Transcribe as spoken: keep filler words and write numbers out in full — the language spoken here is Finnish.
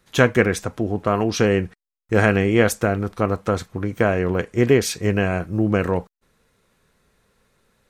Jaggerista puhutaan usein, ja hänen iästään nyt kannattaisi, kun ikä ei ole edes enää numero.